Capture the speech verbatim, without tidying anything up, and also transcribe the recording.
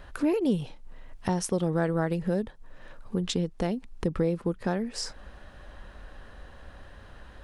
"Granny," asked Little Red Riding Hood, when she had thanked the brave woodcutters,